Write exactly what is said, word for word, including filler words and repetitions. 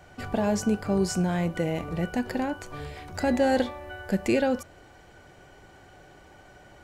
praznikov znajde le takrat, kadar katera od